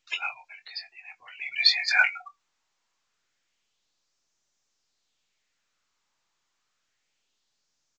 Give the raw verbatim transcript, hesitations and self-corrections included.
esclavo que el que se tiene por libre sin serlo.